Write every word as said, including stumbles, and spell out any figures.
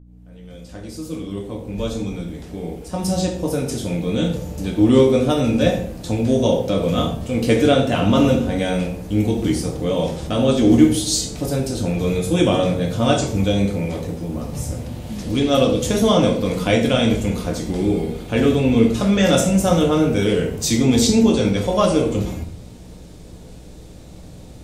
아니면 자기 스스로 노력하고 공부하신 분들도 있고 삼, 사십 퍼센트 정도는 이제 노력은 하는데 정보가 없다거나 좀 걔들한테 안 맞는 방향인 것도 있었고요. 나머지 오, 육십 퍼센트 정도는 소위 말하는 그냥 강아지 공장인 경우가 대부분 많았어요. 우리나라도 최소한의 어떤 가이드라인을 좀 가지고 반려동물 판매나 생산을 하는 데를 지금은 신고제인데 허가제로 좀